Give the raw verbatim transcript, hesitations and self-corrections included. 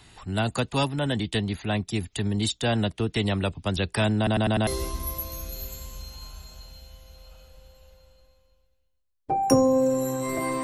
nankatoavina nandritra ny filan-kevitry minisitra natao teny amin'ny lampam-panjakana.